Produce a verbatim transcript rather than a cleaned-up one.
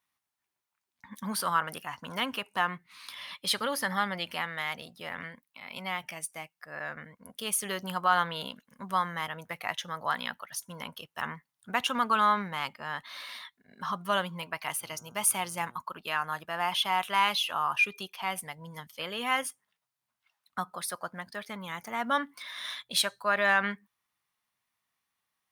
huszonharmadikát mindenképpen, és akkor huszonharmadikán már így, öm, én elkezdek, öm, készülődni, ha valami van már, amit be kell csomagolni, akkor azt mindenképpen becsomagolom, meg, ö, ha valamit még be kell szerezni, beszerzem, akkor ugye a nagy bevásárlás a sütikhez, meg mindenféléhez, akkor szokott megtörténni általában, és akkor, öm